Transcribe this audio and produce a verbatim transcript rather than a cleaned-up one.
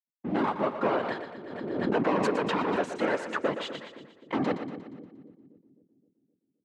Not look good. The bolts at the top of the stairs twitched, and it